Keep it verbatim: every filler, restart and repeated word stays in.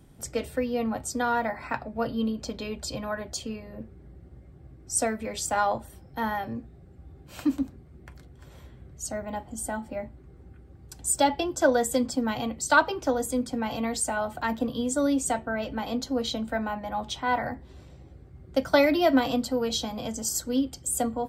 what's good for you and what's not, or how, what you need to do to, in order to serve yourself. Um, serving up his self here. Stepping to listen to my in, stopping to listen to my inner self, I can easily separate my intuition from my mental chatter. The clarity of my intuition is a sweet, simple